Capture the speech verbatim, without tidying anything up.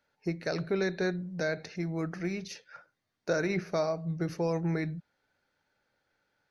He calculated that he would reach Tarifa before midday.